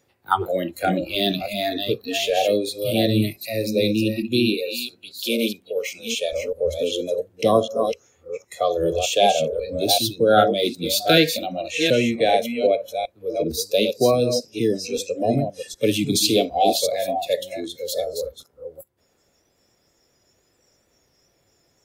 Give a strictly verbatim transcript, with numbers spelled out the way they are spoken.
I'm going to come in and put the shadows in as they need to be as the beginning portion of the shadow. Of course, there's another darker color of the shadow, and this is where I made the mistake, and I'm going to show you guys what, what the mistake was here in just a moment. But as you can see, I'm also adding textures as I work.